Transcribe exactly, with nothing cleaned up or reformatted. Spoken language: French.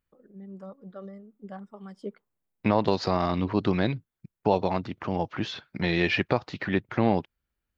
le même do- domaine d'informatique. Non, dans un nouveau domaine, pour avoir un diplôme en plus. Mais j'ai pas articulé de plan